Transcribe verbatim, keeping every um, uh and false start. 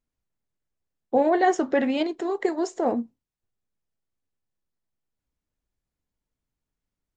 Hola, súper bien. ¿Y tú? Qué gusto.